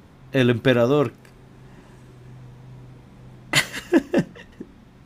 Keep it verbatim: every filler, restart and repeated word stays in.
El emperador.